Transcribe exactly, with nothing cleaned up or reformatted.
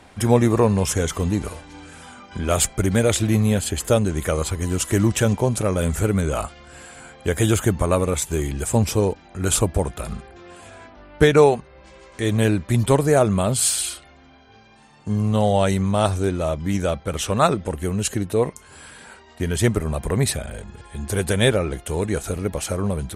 El último libro no se ha escondido. Las primeras líneas están dedicadas a aquellos que luchan contra la enfermedad y a aquellos que, en palabras de Ildefonso, le soportan. Pero en El pintor de almas no hay más de la vida personal, porque un escritor tiene siempre una promesa: entretener al lector y hacerle pasar una aventura.